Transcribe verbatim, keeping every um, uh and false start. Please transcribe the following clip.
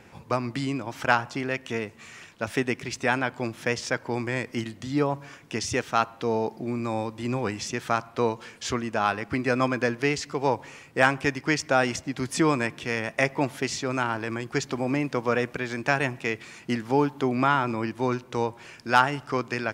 bambino fragile che la fede cristiana confessa come il Dio che si è fatto uno di noi, si è fatto solidale. Quindi a nome del Vescovo e anche di questa istituzione che è confessionale, ma in questo momento vorrei presentare anche il volto umano, il volto laico della